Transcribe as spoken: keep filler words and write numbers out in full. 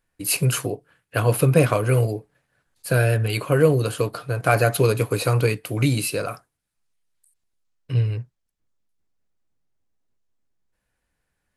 理清楚，然后分配好任务，在每一块任务的时候，可能大家做的就会相对独立一些了。嗯。